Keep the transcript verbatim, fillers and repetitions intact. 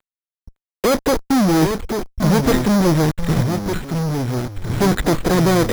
Это и есть выпертым лежащим. Тем, кто страдает